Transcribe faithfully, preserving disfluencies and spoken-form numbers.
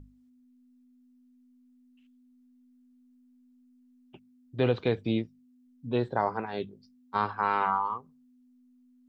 De los que sí les trabajan a ellos. Ajá.